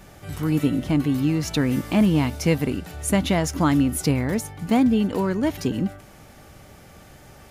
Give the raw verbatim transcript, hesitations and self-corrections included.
Breathing can be used during any activity, such as climbing stairs, bending or lifting,